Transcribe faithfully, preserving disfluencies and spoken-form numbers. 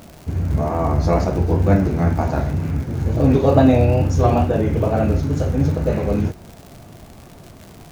uh, salah satu korban dengan pacarnya. Untuk korban yang selamat dari kebakaran tersebut saat ini seperti apa kondisi?